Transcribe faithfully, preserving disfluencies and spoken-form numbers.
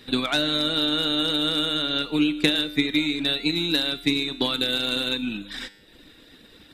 دعاء الكافرين إلا في ضلال.